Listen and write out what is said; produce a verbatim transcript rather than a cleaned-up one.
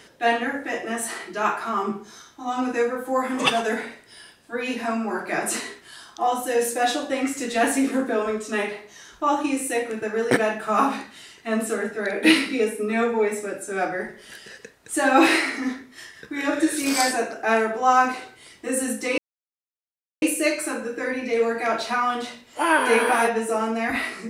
bender fitness dot com, along with over four hundred other free home workouts. Also, special thanks to Jesse for filming tonight while he's sick with a really bad cough and sore throat. He has no voice whatsoever. So, we hope to see you guys at, at our blog. This is day six of the thirty day workout challenge. Day five is on there.